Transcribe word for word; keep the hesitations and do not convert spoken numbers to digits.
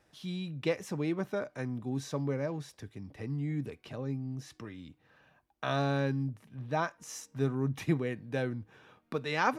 he gets away with it and goes somewhere else to continue the killing spree. And that's the road they went down. But they have